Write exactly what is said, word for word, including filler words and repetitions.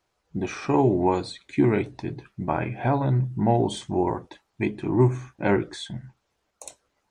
The show was curated by Helen Molesworth with Ruth Erickson.